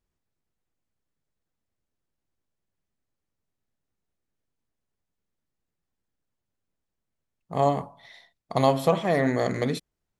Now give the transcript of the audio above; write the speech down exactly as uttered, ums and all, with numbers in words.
اه، انا بصراحة يعني ما- ماليش